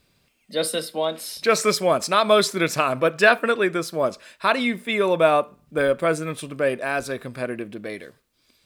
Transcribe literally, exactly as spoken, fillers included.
Just this once? Just this once. Not most of the time, but definitely this once. How do you feel about the presidential debate as a competitive debater?